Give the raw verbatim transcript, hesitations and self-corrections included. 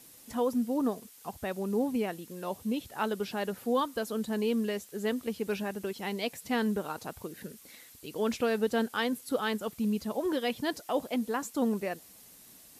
tausend Wohnungen. Auch bei Vonovia liegen noch nicht alle Bescheide vor. Das Unternehmen lässt sämtliche Bescheide durch einen externen Berater prüfen. Die Grundsteuer wird dann eins zu eins auf die Mieter umgerechnet. Auch Entlastungen werden